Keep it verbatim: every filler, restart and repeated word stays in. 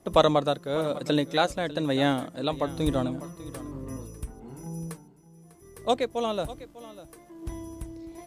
போகிற மாதிரி தான் இருக்கு. இதில் நீ கிளாஸ்லாம் எடுத்துன்னு வையன், எல்லாம் படுத்து தூங்கிட்டானுங்க. ஓகே போகலாம்ல? ஓகே போகலாம்ல?